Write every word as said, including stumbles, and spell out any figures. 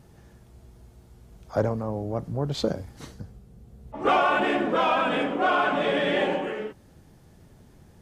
I don't know what more to say. Running, running, running.